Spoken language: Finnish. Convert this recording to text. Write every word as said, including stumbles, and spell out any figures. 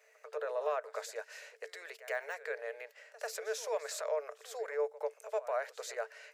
todella laadukas ja, ja tyylikkään näköinen, niin tässä myös Suomessa on suuri joukko vapaaehtoisia